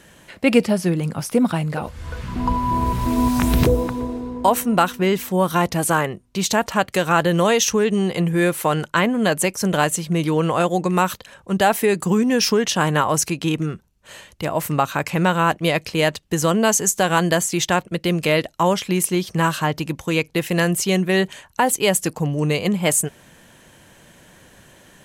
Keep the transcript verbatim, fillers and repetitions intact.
Birgitta Söhling aus dem Rheingau. Offenbach will Vorreiter sein. Die Stadt hat gerade neue Schulden in Höhe von hundertsechsunddreißig Millionen Euro gemacht und dafür grüne Schuldscheine ausgegeben. Der Offenbacher Kämmerer hat mir erklärt, besonders ist daran, dass die Stadt mit dem Geld ausschließlich nachhaltige Projekte finanzieren will, als erste Kommune in Hessen.